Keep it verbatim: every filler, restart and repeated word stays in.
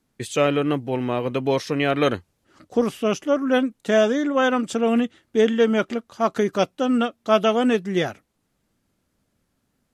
iş çaylaryna bolmagy-da borçlanýarlar. Kursdaşlar bilen täze il bayramçylygyny bellemeklik hakykatdan da gadagan edilýär.